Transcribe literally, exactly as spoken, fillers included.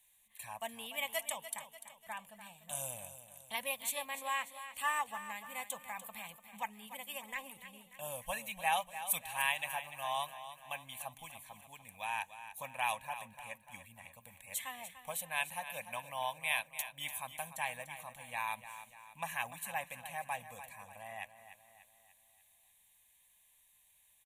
วันนี้พี่นัทก็จบจากรามคำแหงและพี่นัทก็เชื่อมั่นว่าถ้าวันนั้นพี่นัทจบรามคำแหงวันนี้พี่นัทก็ยังนั่งอยู่ที่นี่เออเพราะจริงๆแล้วสุดท้ายนะครับน้องๆมันมีคำพูดอีกคำพูดหนึ่งว่าคนเราถ้าเป็นเพชรอยู่ที่ไหนก็เป็นเพชรเพราะฉะนั้นถ้าเกิดน้องๆเนี่ยมีความตั้งใจและมีความพยายามมหาวิทยาลัยเป็นแค่ใบเบิกทางแรก